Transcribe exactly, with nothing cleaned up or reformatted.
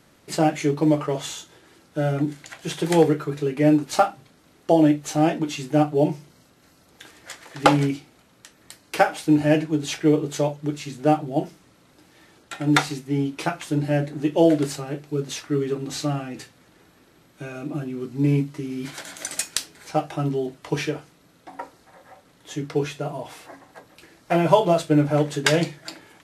types you'll come across. Um, just to go over it quickly again, the tap bonnet type, which is that one, the capstan head with the screw at the top, which is that one, and this is the capstan head, the older type, where the screw is on the side, um, and you would need the tap handle pusher to push that off. And I hope that's been of help today.